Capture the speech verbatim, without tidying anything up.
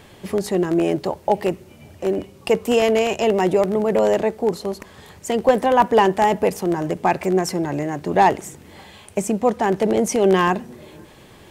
funcionamiento o que, en, que tiene el mayor número de recursos, se encuentra la planta de personal de Parques Nacionales Naturales. Es importante mencionar